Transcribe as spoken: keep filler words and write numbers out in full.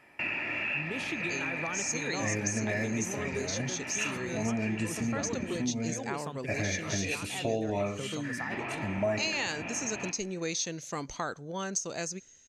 Michigan, ironically enough, I think is one relationship series. The first of which is our relationship. And this is a continuation from part one. So as we